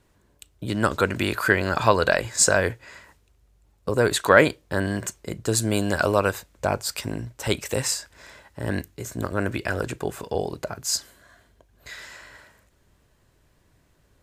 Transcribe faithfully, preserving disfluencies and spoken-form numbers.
you're not going to be accruing that holiday. So although it's great and it does mean that a lot of dads can take this, um, it's not going to be eligible for all the dads.